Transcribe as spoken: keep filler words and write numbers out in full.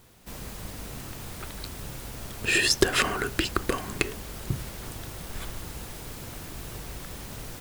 Juste avant le Big Bang.